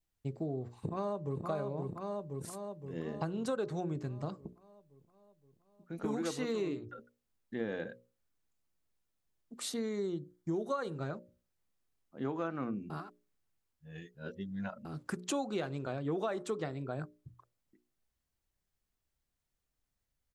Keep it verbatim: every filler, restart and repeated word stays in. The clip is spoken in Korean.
이거가 뭘까요? 뭘까, 뭘까, 네. 관절에 도움이 된다? 그러니까 그 우리가 보통, 혹시, 예, 혹시 요가인가요? 요가는, 아, 예, 아닙니다. 아, 그쪽이 아닌가요? 요가 이쪽이 아닌가요?